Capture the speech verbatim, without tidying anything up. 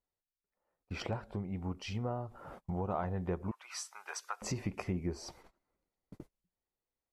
Die Schlacht um Iwo Jima wurde eine der blutigsten des Pazifikkrieges.